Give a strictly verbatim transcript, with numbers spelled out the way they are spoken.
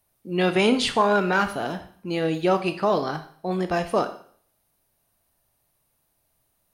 Novenshwara Matha near Yogikola only by foot.